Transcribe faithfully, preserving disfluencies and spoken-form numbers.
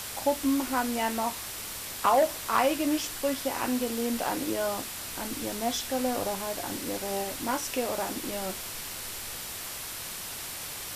Gruppen haben ja noch auch eigene Sprüche angelehnt an ihr, an ihr Meschgerle oder halt an ihre Maske oder an ihr